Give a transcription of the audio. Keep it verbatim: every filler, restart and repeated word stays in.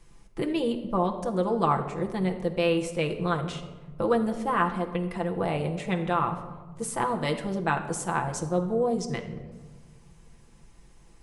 The meat bulked a little larger than at the Bay State lunch, but when the fat had been cut away and trimmed off, the salvage was about the size of a boy's mitten.